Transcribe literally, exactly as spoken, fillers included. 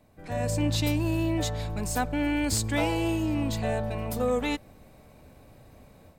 Passing change when something strange happened, glory.